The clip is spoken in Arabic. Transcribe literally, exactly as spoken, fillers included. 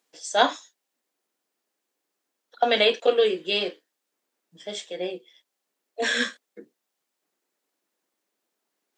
صح؟ طقم العيد كله يتجاب، مفيهاش كلام.